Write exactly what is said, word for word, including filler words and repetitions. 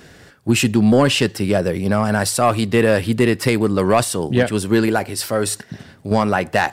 we should do more shit together, you know? And I saw he did a he did a tape with La Russell, yep. which was really like his first one like that.